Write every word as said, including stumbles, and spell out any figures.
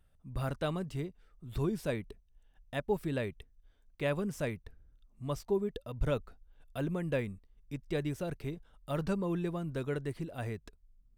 भारतामध्ये zoisite, ॲपोफिलाइट, cavansite, muscovite अभ्रक, almandine इत्यादी सारखे अर्ध मौल्यवान दगड देखील आहेत.